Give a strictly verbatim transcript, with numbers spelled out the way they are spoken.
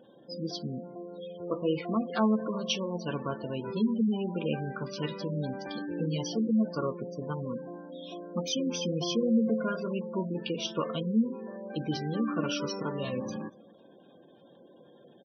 с детьми. Пока их мать Алла Пугачева зарабатывает деньги на юбилейном концерте в Минске и не особенно торопится домой. Максим всеми силами доказывает публике, что они и без нее хорошо справляются.